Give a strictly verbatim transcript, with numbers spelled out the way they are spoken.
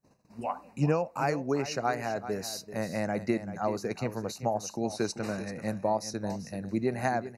You know, I wish I had this, and, and I didn't. I was. I came from a small school system in, in Boston, and, and we didn't have